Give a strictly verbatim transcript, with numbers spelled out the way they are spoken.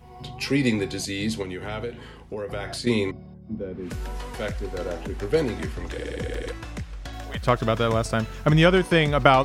treating the disease when you have it, or a vaccine that is effective at actually preventing you from getting it. We talked about that last time. I mean, the other thing about